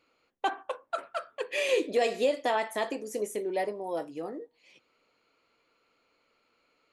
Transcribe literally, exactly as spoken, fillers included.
Yo ayer estaba chata y puse mi celular en modo avión